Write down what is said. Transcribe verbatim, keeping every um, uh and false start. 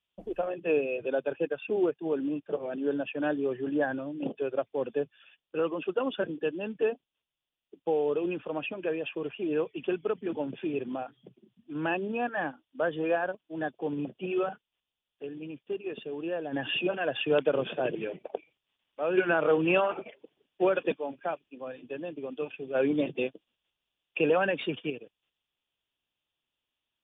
Justamente de, de la tarjeta S U B estuvo el ministro a nivel nacional, Diego Giuliano, ministro de Transporte, pero lo consultamos al intendente por una información que había surgido y que él propio confirma. Mañana va a llegar una comitiva del Ministerio de Seguridad de la Nación a la ciudad de Rosario. Va a haber una reunión fuerte con Hapkin, con el intendente y con todo su gabinete, que le van a exigir